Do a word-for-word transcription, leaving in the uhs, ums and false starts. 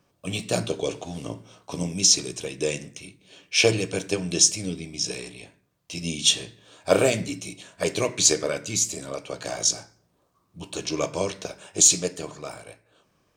Ogni tanto qualcuno, con un missile tra i denti, sceglie per te un destino di miseria. Ti dice: arrenditi ai troppi separatisti nella tua casa. Butta giù la porta e si mette a urlare.